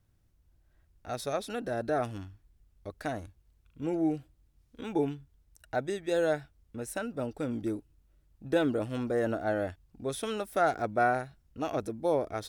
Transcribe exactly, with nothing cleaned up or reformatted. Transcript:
Asoaso no daadaa ho. Ɔkae, "Muwu, mbom, aber biara mesan ba nkwa mu bio, dɛ mbrɛ ho bɛyɛ no ara." Bosom no faa abaa na ɔdze bɔɔ